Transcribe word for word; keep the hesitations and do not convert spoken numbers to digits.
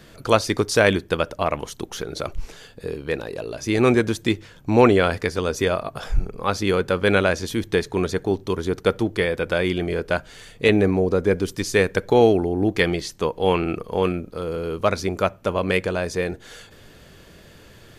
Klassikot säilyttävät arvostuksensa Venäjällä. Siihen on tietysti monia ehkä sellaisia asioita venäläisessä yhteiskunnassa ja kulttuurissa, jotka tukee tätä ilmiötä. Ennen muuta tietysti se, että koulun lukemisto on, on varsin kattava meikäläiseen